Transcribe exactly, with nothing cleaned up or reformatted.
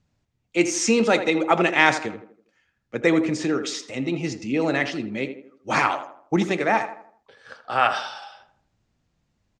It seems like they, I'm going to ask him, but they would consider extending his deal and actually make, wow. What do you think of that? Uh,